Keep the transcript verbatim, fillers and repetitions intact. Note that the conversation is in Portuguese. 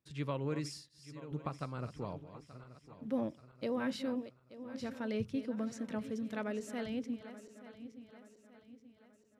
de valores do patamar atual? Bom, eu acho, já falei aqui que o Banco Central fez um trabalho excelente